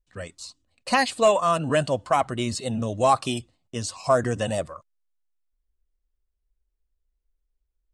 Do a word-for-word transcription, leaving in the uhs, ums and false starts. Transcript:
rates. Cash flow on rental properties in Milwaukee is harder than ever.